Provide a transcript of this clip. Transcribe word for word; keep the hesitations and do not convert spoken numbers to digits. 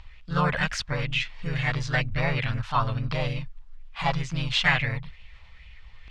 Lord Uxbridge, who had his leg buried on the following day, had his knee shattered.